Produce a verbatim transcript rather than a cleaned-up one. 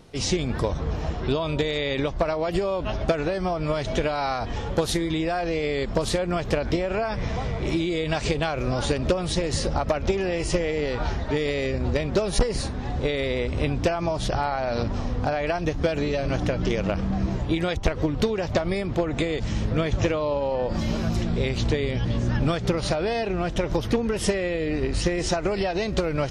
cinco, donde los paraguayos perdemos nuestra posibilidad de poseer nuestra tierra y enajenarnos. Entonces, a partir de ese de, de entonces eh, entramos a, a la grandes pérdidas de nuestra tierra y nuestras culturas también, porque nuestro este nuestro saber, nuestra costumbre se, se desarrolla dentro de nuestra